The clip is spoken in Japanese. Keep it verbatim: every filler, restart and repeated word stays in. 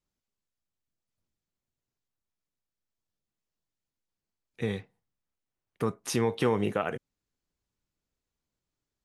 ええ、どっちも興味がある。